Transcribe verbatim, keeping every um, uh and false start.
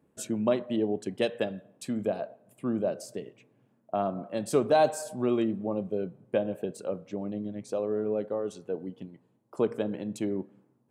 who might be able to get them to that, through that stage. Um, and so that's really one of the benefits of joining an accelerator like ours, is that we can click them into